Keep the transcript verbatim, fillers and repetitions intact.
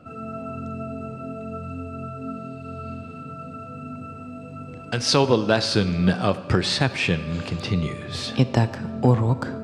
And so the lesson of perception continues. Итак, урок